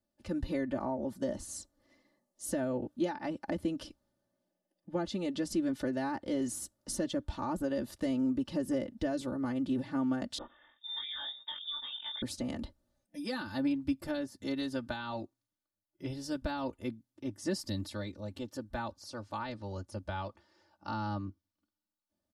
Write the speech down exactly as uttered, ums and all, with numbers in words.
compared to all of this. So yeah, I, I think watching it just even for that is such a positive thing, because it does remind you how much you understand. Yeah, I mean, because it is about it is about e- existence, right? Like, it's about survival. It's about um,